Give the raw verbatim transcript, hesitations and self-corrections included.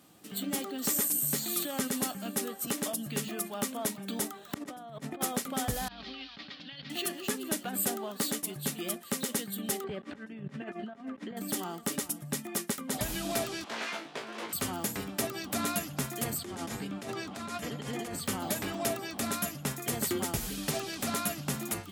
Tu n'es que seulement un petit homme que je vois partout, par, par, par la rue. Mais je, je ne veux pas savoir ce que tu es, ce que tu n'étais plus. Maintenant, laisse-moi en paix. Laisse-moi en paix. Laisse-moi en paix. Laisse-moi en paix. Laisse-moi en paix.